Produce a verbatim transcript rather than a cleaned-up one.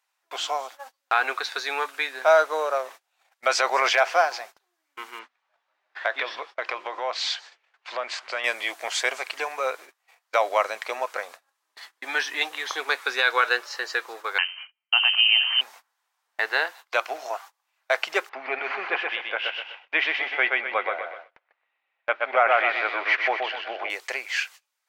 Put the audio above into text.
O sol. Ah, nunca se fazia uma bebida. Ah, agora. Mas agora já fazem. Uhum. Aquele, aquele bagaço, fulano se tem e o conserva, aquilo é uma... dá o aguardente que é uma prenda. E, mas e o senhor como é que fazia aguardente sem ser com o bagaço? É da? Da burra. Aquilo é pura no fundo das fitas. Deixa-se feito devagar. Apurar às vezes os potos de burro e a três.